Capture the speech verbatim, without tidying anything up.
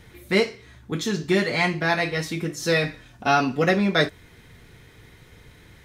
fit, which is good and bad, I guess you could say. Um, what I mean by